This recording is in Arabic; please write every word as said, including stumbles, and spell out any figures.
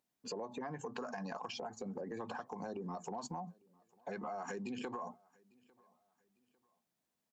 اتصالات يعني، فقلت لا يعني اخش احسن باجهزه وتحكم آلي مع في مصنع هيبقى هيديني خبره اكتر.